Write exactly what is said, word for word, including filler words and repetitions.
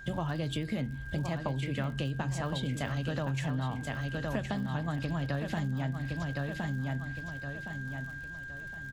中國海嘅主權，並且部署咗幾百艘船隻喺嗰度巡邏。菲律賓海岸警衛隊發言人，警衛隊發言人，警衛隊發言人。